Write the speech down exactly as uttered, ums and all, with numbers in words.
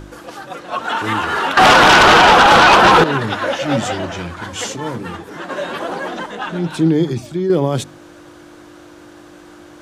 Jesus, Jack, I'm sorry. nineteen eighty-three, the last